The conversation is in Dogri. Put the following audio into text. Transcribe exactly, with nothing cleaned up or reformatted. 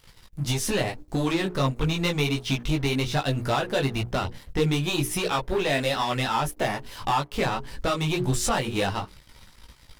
जिसलै कूरियर कंपनी ने मेरी चिट्ठी देने शा इन्कार करी दित्ता ते मिगी इस्सी आपूं लैने औने आस्तै आखेआ तां मिगी गुस्सा आई गेआ हा।